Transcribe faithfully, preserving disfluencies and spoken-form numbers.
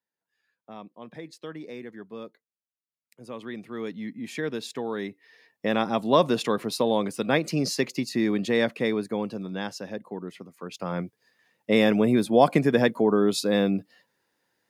Um, on page thirty-eight of your book, as I was reading through it, you you share this story, and I, I've loved this story for so long. It's the nineteen sixty-two when J F K was going to the NASA headquarters for the first time. And when he was walking through the headquarters and